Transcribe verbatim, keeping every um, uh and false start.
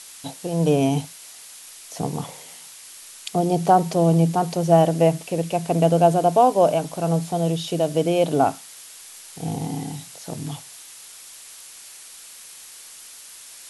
Quindi, insomma, ogni tanto, ogni tanto serve, anche perché ha cambiato casa da poco e ancora non sono riuscita a vederla. Eh, insomma.